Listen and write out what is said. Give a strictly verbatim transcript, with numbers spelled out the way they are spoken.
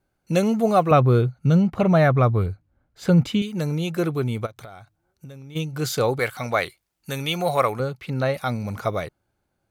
नों बुङाब्लाबो नों फोरमायाब्लाबो सोंथि नोंनि गोर्बोनि बाथ्रा नोंनि गोसोआव बेरखांबाय नोंनि महरावनो फिन्नाय आं मोनखाबाय